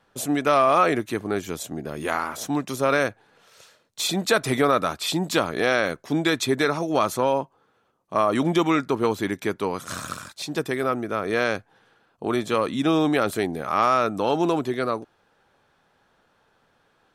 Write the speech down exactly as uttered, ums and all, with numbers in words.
좋습니다. 이렇게 보내주셨습니다. 야, 스물두 살에 진짜 대견하다. 진짜. 예, 군대 제대를 하고 와서 아, 용접을 또 배워서 이렇게 또 하, 진짜 대견합니다. 예, 우리 저 이름이 안 써 있네. 아, 너무 너무 대견하고.